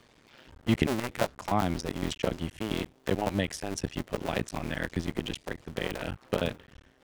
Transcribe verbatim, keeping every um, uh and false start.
You can make up climbs that use juggy feet. They won't make sense if you put lights on there because you could just break the beta. But